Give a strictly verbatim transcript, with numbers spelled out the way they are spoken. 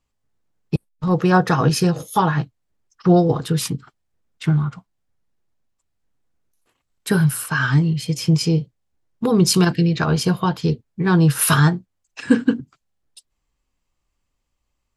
然后不要找一些话来说我就行了，就是那种就很烦。有些亲戚莫名其妙给你找一些话题让你烦。